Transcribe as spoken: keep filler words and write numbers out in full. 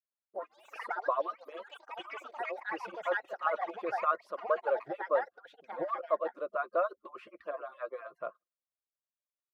उन्नीस सौ बावन में किसी को किसी अन्य आदमी के साथ संबंध रखने पर घोर अभद्रता का दोषी ठहराया गया था।